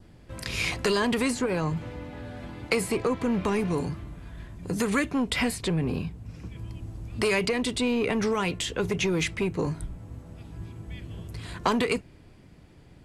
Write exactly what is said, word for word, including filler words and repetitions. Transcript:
The land of Israel is the open Bible, the written testimony, the identity and right of the Jewish people. Under it